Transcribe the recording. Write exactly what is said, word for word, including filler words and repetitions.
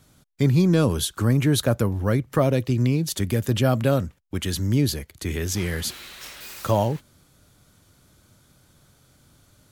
And he knows Granger's got the right product he needs to get the job done, which is music to his ears. Call